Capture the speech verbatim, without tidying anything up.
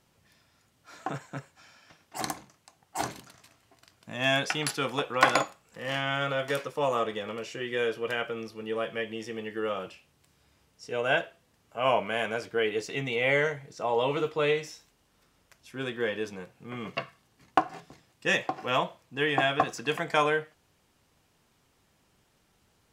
And it seems to have lit right up. And I've got the fallout again. I'm going to show you guys what happens when you light magnesium in your garage. See all that? Oh man, that's great. It's in the air. It's all over the place. It's really great, isn't it? Mm. Okay, well, there you have it. It's a different color.